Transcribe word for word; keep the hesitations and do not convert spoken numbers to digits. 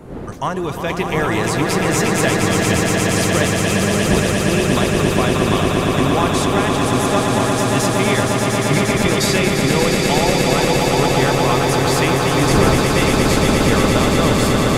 Onto affected areas using a zigzag motion. Spread evenly with a clean microfiber mop and watch scratches and scuff marks disappear. You can feel safe knowing all vital floor care products are safe to use for every day.